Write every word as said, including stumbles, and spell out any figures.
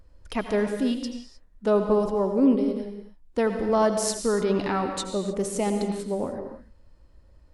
kept their feet, though both were wounded, their blood spurting out over the sanded floor.